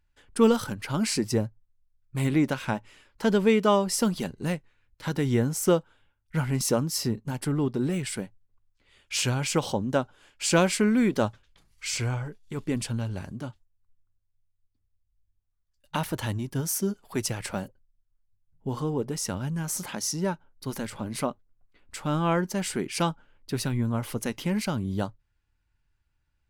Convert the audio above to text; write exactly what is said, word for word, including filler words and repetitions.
住了很长时间。美丽的海，它的味道像眼泪，它的颜色让人想起那只鹿的泪水，时而是红的，时而是绿的，时而又变成了蓝的。阿弗坦尼德斯会驾船，我和我的小安娜斯塔西亚坐在船上，船儿在水上，就像云儿浮在天上一样。